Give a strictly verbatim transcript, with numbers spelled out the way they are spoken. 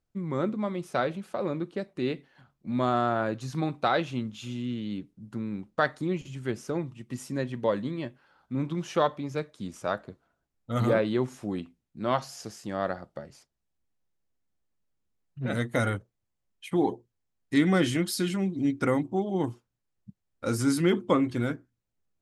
manda uma mensagem falando que ia ter uma desmontagem de, de um parquinho de diversão, de piscina de bolinha, num dos shoppings aqui, saca? E Aham. aí eu fui. Nossa senhora, rapaz. Hum. É, cara. Tipo, eu imagino que seja um, um trampo, às vezes meio punk, né?